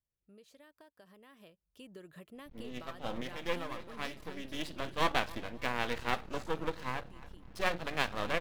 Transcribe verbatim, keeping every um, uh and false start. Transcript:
मिश्रा का कहना है कि दुर्घटना के นี่ครับ बाद ผมมีให้เลือกระหว่างไทย สวีดิช แล้วก็แบบศรีลังกาเลยครับ รบกวนคุณลูกค้า แจ้งพนักงานของเราได้